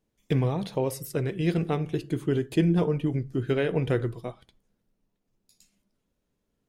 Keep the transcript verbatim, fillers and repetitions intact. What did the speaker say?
Im Rathaus ist eine ehrenamtlich geführte Kinder- und Jugendbücherei untergebracht.